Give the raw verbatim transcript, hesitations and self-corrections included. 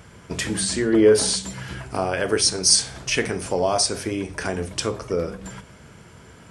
too serious uh, ever since chicken philosophy kind of took the